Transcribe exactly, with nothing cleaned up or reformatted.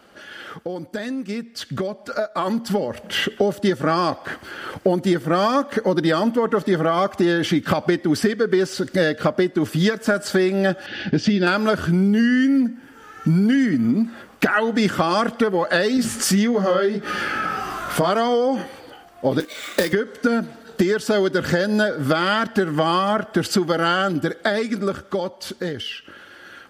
Und dann gibt Gott eine Antwort auf die Frage. Und die Frage, oder die Antwort auf die Frage, die ist in Kapitel sieben bis äh, Kapitel vierzehn zu finden. Es sind nämlich neun, neun gelbe Karten, die ein Ziel haben. Pharao oder Ägypten, ihr sollt erkennen, wer der wahr, der Souverän, der eigentlich Gott ist.